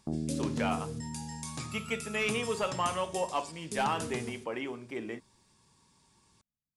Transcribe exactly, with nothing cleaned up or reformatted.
सोचा कि कितने ही मुसलमानों को अपनी जान देनी पड़ी उनके लिए